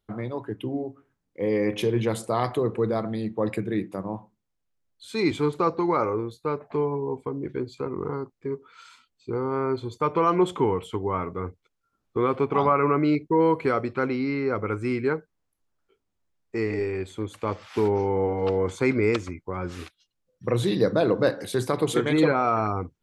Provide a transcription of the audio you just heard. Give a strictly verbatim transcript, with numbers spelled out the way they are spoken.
meno che tu eh, c'eri già stato e puoi darmi qualche dritta, no? Sì, sono stato, guarda, sono stato, fammi pensare un attimo, Sì, sono stato l'anno scorso, guarda, sono andato a Ah, trovare un amico che abita lì a Brasilia e sono stato sei mesi quasi. Brasilia, bello, beh, sei stato sei mesi. Brasilia.